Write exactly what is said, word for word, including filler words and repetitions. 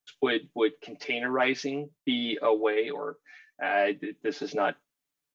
would would containerizing be a way, or uh, this is not